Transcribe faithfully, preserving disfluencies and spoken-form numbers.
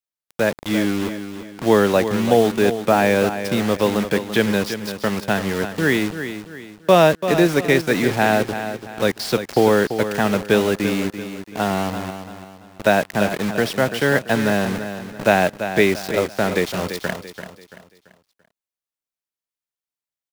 that you were like molded by a team of Olympic gymnasts from the time you were three, but it is the case that you had like support, accountability, um, that kind of infrastructure, and then that base of foundational strength.